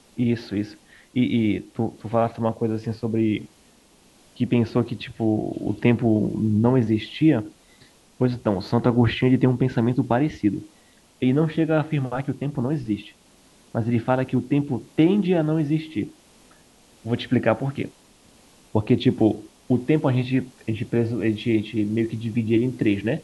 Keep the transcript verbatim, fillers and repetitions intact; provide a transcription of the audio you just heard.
Isso, isso. E, e tu, tu falaste uma coisa assim sobre que pensou que, tipo, o tempo não existia. Pois então, Santo Agostinho ele tem um pensamento parecido. Ele não chega a afirmar que o tempo não existe, mas ele fala que o tempo tende a não existir. Vou te explicar por quê. Porque, tipo, o tempo a gente, a gente, preso- a gente, a gente meio que divide ele em três, né?